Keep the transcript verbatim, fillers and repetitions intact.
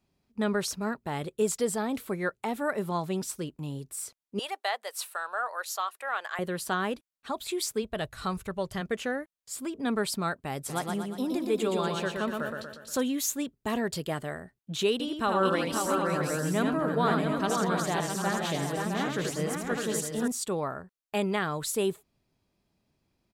Number Smart Bed is designed for your ever-evolving sleep needs. Need a bed that's firmer or softer on either side? Helps you sleep at a comfortable temperature? Sleep Number Smart Beds let you individualize your comfort, so you sleep better together. J D Power ranks number one in customer satisfaction with mattresses purchased in-store. And now save